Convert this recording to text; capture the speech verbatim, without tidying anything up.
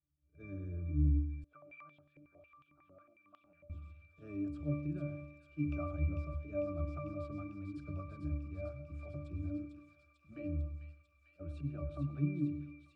Jeg tror, det der helt klart ændrer sig, det er, når man samler så mange mennesker, hvordan de er i forhold til hinanden. Men jeg vil sige, at jeg er sådan rimelig